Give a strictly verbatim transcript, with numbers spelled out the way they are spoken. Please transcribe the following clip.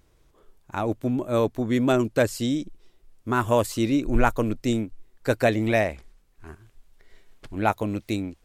Upu upu bima untasi mahosiri un lakon nuting kekaling le. Un lakon nuting